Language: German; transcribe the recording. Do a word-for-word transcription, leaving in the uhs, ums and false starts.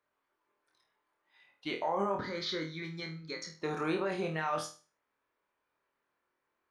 Die Europäische Union geht darüber hinaus.